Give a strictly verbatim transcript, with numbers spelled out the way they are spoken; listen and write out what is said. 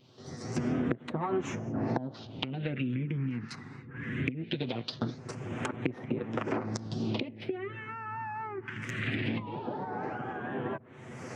The chance of another leading in into the batsman is here. It's here.